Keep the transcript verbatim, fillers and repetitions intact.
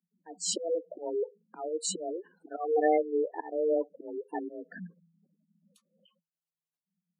achiel kuom auchiel romre gi ariyo kuom adek.